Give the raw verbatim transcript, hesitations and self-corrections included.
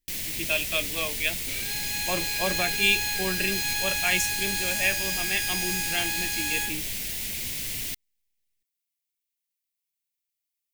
क्योंकि दाल का हलवा हो गया, और और बाकी कोल्ड ड्रिंक और आइसक्रीम जो है वो हमें अमूल ब्रांड में चाहिए थी।